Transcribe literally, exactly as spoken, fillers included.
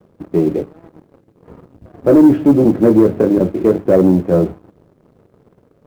véget. Ha nem is tudunk megérteni az értelmünkkel,